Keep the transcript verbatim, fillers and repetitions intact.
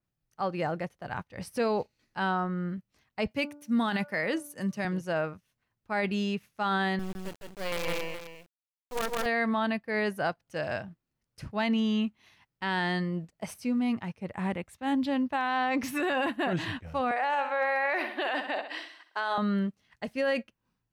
I'll yeah, I'll get to that after. So um, I picked monikers in terms of party, fun, play, four-player monikers up to twenty, and assuming I could add expansion packs forever. um, I feel like